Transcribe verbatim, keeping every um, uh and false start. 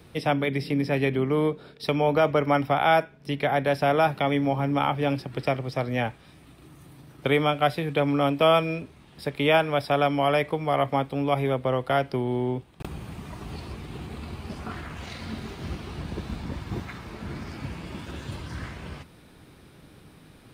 Sampai di sini saja dulu. Semoga bermanfaat. Jika ada salah, kami mohon maaf yang sebesar-besarnya. Terima kasih sudah menonton. Sekian. Wassalamualaikum warahmatullahi wabarakatuh.